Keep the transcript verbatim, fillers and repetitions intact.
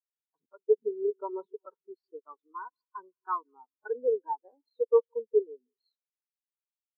Es pot definir com la superfície dels mars en calma perllongada sota els continents.